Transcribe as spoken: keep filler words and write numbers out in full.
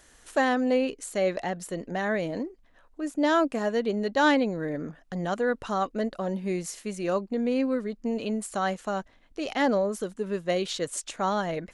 Family, save absent Marion, was now gathered in the dining room, another apartment on whose physiognomy were written in cipher the annals of the vivacious tribe.